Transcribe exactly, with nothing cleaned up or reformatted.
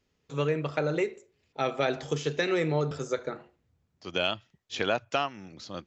דברים בחללית, אבל תחושתנו היא מאוד חזקה. תודה. שאלת תם, זאת אומרת,